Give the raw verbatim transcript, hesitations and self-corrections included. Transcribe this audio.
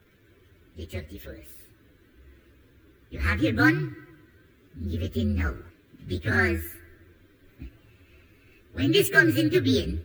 The thirty-first. You have your gun? Give it in now. Because when this comes into being,